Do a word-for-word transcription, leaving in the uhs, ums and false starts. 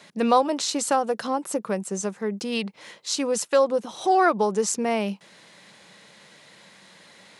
The moment she saw the consequences of her deed, she was filled with horrible dismay.